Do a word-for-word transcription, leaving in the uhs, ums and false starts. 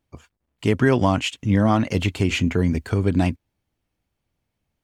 Gabriel launched Neuron Education during the COVID nineteen